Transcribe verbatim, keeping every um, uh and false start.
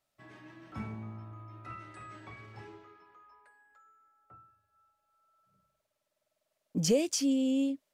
Dzieci!